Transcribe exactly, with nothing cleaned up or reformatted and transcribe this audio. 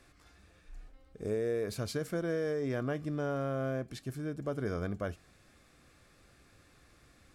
Ε, σας έφερε η ανάγκη να επισκεφτείτε την πατρίδα, δεν υπάρχει?